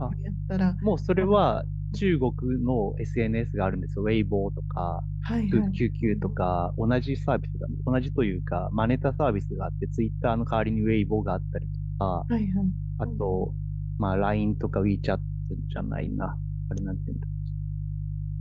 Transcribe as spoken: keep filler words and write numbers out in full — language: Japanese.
やったらもうそれは中国の エスエヌエス があるんですよ。ウェイボーとか、はいはい、キューキュー とか、同じサービスが、同じというか、真似たサービスがあって、ツイッターの代わりにウェイボーがあったりとか、はいはい、あと、まあ、ライン とか WeChat じゃないな。あれなんて言うんだ。